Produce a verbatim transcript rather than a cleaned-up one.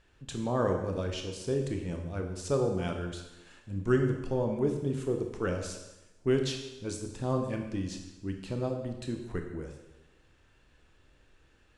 Tomorrow what I shall say to him I will settle matters, and bring the poem with me for the press, which, as the town empties, we cannot be too quick with.